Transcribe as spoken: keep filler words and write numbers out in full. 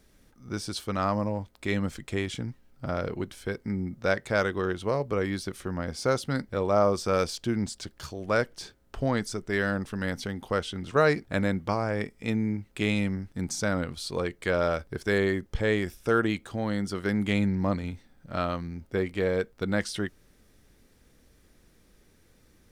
This is phenomenal. Gamification. Uh, it would fit in that category as well, but I use it for my assessment. It allows uh, students to collect points that they earn from answering questions right, and then buy in-game incentives. Like uh, if they pay thirty coins of in-game money, um, they get the next three